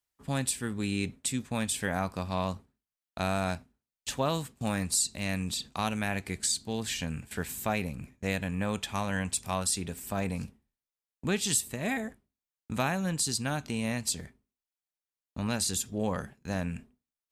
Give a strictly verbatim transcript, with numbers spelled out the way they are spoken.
points for weed, two points for alcohol, uh, twelve points and automatic expulsion for fighting. They had a no-tolerance policy to fighting, which is fair. Violence is not the answer. Unless it's war, then